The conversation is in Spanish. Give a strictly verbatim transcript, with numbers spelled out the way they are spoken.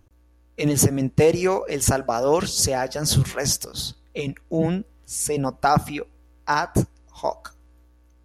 En el Cementerio El Salvador se hallan sus restos, en un cenotafio ad hoc.